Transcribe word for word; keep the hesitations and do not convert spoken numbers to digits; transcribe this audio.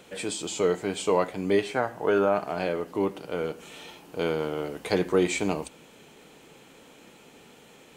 The surface so I can measure whether I have a good uh, uh, calibration of